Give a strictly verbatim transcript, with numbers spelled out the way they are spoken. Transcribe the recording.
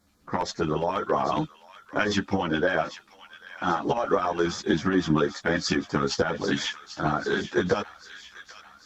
across to the light rail, as you pointed out, uh, light rail is, is reasonably expensive to establish. Uh, it, it does